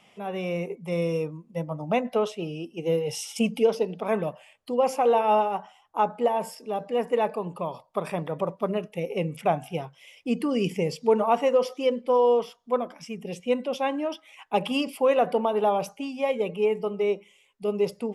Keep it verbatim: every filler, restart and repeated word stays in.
de, de, de monumentos y, y de sitios. En, por ejemplo, tú vas a la a Place, la Place de la Concorde, por ejemplo, por ponerte en Francia, y tú dices, bueno, hace doscientos, bueno, casi trescientos años, aquí fue la toma de la Bastilla y aquí es donde, donde estuvo